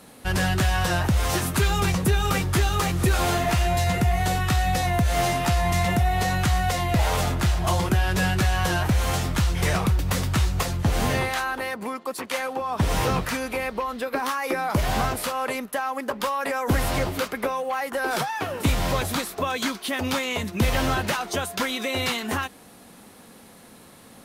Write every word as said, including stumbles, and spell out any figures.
불꽃을 깨워 더 크게 번져가 higher 망설임 따윈 다 버려 risk it flip it go wider deep voice whisper you can win 내려놔 doubt just breathe in